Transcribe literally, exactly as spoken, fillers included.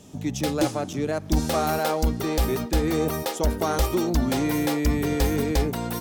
que te leva direto para um D V T, só faz doer.